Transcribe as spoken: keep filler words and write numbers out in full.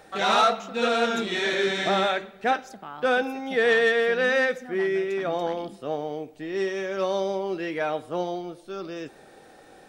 Captain Yale, Captain Yale, les filles en sont-ils, les garçons sur les...